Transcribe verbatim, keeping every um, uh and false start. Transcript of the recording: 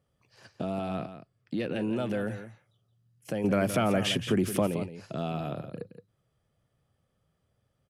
Uh, yet another thing that I found actually pretty funny. Uh,